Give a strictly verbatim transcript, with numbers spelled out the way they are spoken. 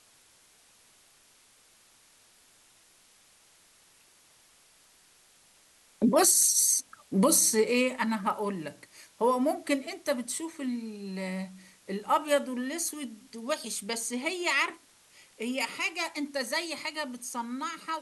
بص بص ايه انا هقول لك. هو ممكن انت بتشوف ال- الابيض والاسود وحش، بس هي عارف، هي حاجة انت زي حاجة بتصنعها